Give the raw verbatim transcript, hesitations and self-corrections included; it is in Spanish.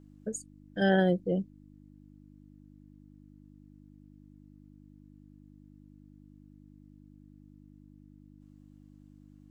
Pues, ah, ya.